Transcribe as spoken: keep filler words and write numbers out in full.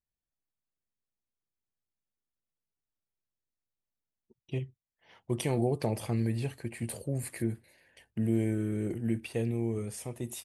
Ok, ok, en gros, t'es en train de me dire que tu trouves que le, le piano euh, synthétique